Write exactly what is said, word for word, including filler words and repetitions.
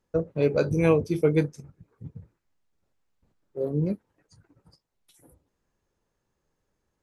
هيبقى الدنيا لطيفة جدا. فاهمني؟